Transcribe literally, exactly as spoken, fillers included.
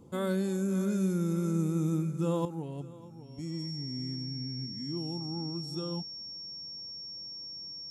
عند ربهم يرزقون